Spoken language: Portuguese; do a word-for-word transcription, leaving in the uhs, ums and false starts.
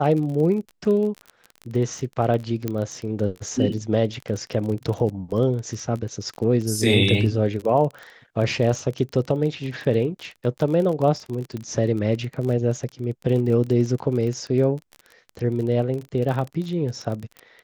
sai muito desse paradigma, assim, das séries médicas, que é muito romance, sabe? Essas coisas, e muito Sim. episódio igual. Eu achei essa aqui totalmente diferente. Eu também não gosto muito de série médica, mas essa aqui me prendeu desde o começo e eu terminei ela inteira rapidinho, sabe?